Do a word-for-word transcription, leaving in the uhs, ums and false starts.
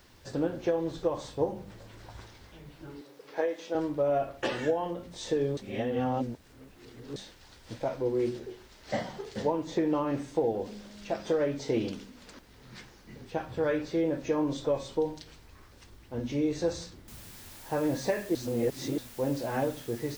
Testament, John's Gospel, page number one two. In fact, we'll read one two nine four, chapter eighteen. Chapter eighteen of John's Gospel. And Jesus, having said this, went out with his